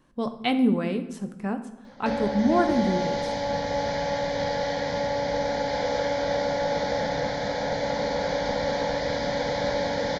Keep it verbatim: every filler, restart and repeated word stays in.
Well, anyway, said Kat, I could more than do this.